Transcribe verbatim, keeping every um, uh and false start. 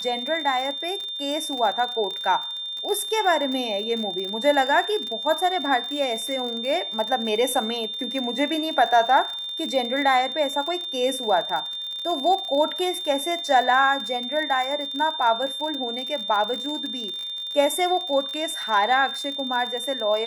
General Dyer पे case हुआ था कोर्ट का, उसके बारे में है ये मूवी। मुझे लगा कि बहुत सारे भारतीय ऐसे होंगे, मतलब मेरे समेत, क्योंकि मुझे भी नहीं पता था कि जनरल डायर पे ऐसा कोई केस हुआ था। तो वो कोर्ट केस कैसे चला, जनरल डायर इतना पावरफुल होने के बावजूद भी कैसे वो कोर्ट केस हारा अक्षय कुमार जैसे लॉयर